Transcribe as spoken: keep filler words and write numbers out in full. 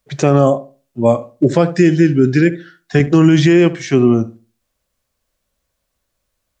Bir tane var. Ufak değil değil böyle direkt teknolojiye yapışıyordu ben.